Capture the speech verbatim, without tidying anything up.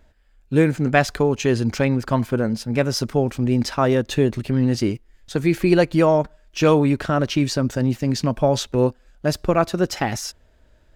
learn from the best coaches and train with confidence and get the support from the entire turtle community. So if you feel like you're Joe, you can't achieve something, you think it's not possible, let's put that to the test.